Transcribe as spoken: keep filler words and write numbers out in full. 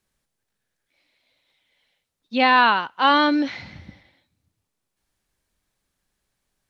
Yeah, um